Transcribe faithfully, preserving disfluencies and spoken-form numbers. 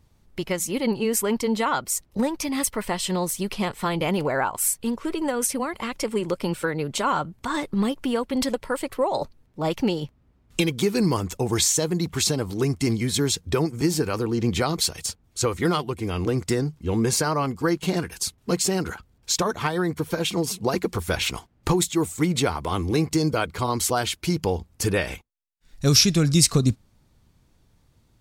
Because you didn't use LinkedIn Jobs. LinkedIn has professionals you can't find anywhere else, including those who aren't actively looking for a new job, but might be open to the perfect role, like me. In a given month, over seventy percent of LinkedIn users don't visit other leading job sites. So if you're not looking on LinkedIn, you'll miss out on great candidates, like Sandra. Start hiring professionals like a professional. Post your free job on linkedin dot com slash people today. È uscito il disco di